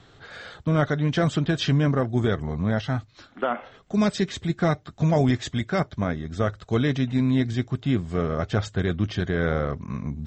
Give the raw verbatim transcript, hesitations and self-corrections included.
Domnule academician, sunteți și membru al guvernului, nu-i așa? Da. Cum ați explicat, cum au explicat mai exact colegii din executiv această reducere